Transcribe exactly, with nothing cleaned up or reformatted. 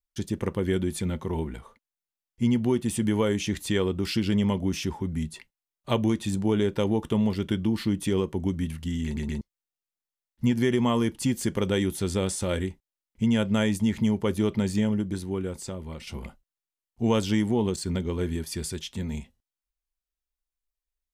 проповедуйте на кровлях. И не бойтесь убивающих тело, души же не могущих убить, а бойтесь более того, кто может и душу, и тело погубить в гиене. Не две ли малые птицы продаются за осари, и ни одна из них не упадет на землю без воли Отца вашего. У вас же и волосы на голове все сочтены.